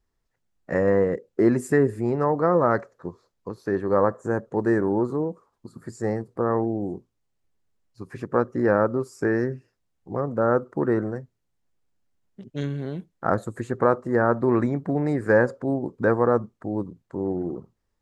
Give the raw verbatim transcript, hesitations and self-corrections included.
É ele servindo ao Galactus. Ou seja, o Galactus é poderoso o suficiente para o surfista prateado ser mandado por ele, né? Uhum. Aí o surfista prateado limpa o universo por, devora, por, por